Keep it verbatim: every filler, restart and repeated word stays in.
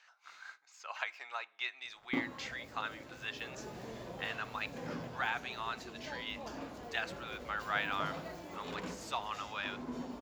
so I can like get in these weird tree climbing positions, and I'm like grabbing onto the tree desperately with my right arm, and I'm like sawing away